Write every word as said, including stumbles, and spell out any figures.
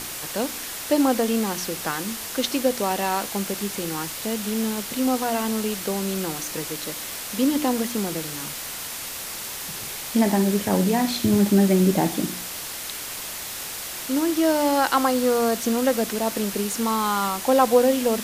pe Mădălina Sultan, câștigătoarea competiției noastre din primăvara anului două mii nouăsprezece. Bine te-am găsit, Mădălina! Bine te-am găsit, Claudia, și mulțumesc de invitație! Noi am mai ținut legătura prin prisma colaborărilor